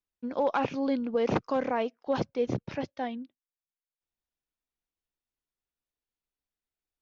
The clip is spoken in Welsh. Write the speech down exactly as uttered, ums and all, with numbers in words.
o arlunwyr gorau gwledydd Prydain.